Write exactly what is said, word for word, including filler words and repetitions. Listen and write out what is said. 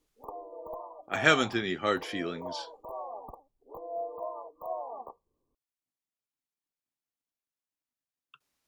I haven't any hard feelings.